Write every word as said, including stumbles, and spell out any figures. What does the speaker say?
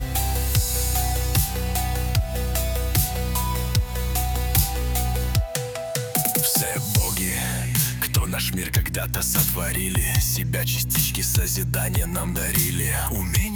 Все боги, кто наш мир когда-то сотворили, себя частички созидания нам дарили. Умение